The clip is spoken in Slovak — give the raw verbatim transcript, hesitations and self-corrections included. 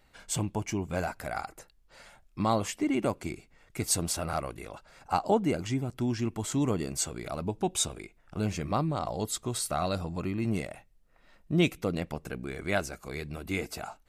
som počul veľakrát. Mal štyri roky, keď som sa narodil a odjak živa túžil po súrodencovi alebo po psovi, lenže mama a ocko stále hovorili nie. Nikto nepotrebuje viac ako jedno dieťa.